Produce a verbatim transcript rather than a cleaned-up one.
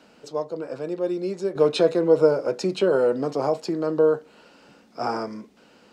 It's welcome. If anybody needs it, go check in with a, a teacher or a mental health team member. Um,